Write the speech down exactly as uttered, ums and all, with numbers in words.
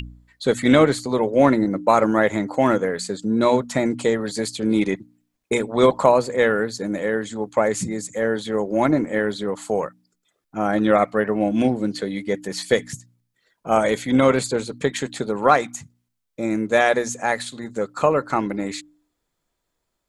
So if you notice the little warning in the bottom right-hand corner there, it says no ten K resistor needed. It will cause errors, and the errors you will probably see is error zero one and error zero four. Uh, and your operator won't move until you get this fixed. Uh, if you notice, there's a picture to the right, and that is actually the color combination